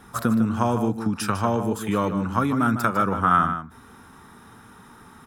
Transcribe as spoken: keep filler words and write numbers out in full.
ساختمون‌ها و کوچه‌ها و خیابون‌های منطقه رو هم